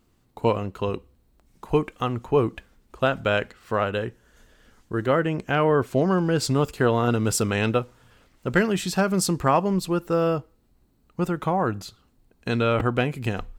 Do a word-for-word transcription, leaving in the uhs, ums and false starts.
quote unquote, quote unquote, clapback Friday regarding our former Miss North Carolina, Miss Amanda. Apparently she's having some problems with uh with her cards and uh, her bank account.